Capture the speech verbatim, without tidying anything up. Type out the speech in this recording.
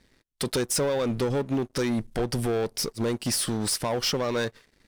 toto je celé len dohodnutý podvod, zmenky sú sfalšované.